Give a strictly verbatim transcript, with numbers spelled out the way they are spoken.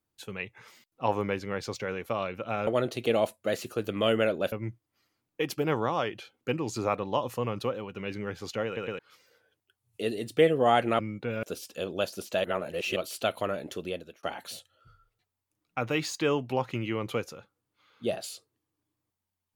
for me of Amazing Race Australia five. Uh, I wanted to get off basically the moment it left. Um, it's been a ride. Bindles has had a lot of fun on Twitter with Amazing Race Australia. It, it's been a ride, and, and uh, the, left the stage around that issue. Got stuck on it until the end of the tracks. Are they still blocking you on Twitter? Yes.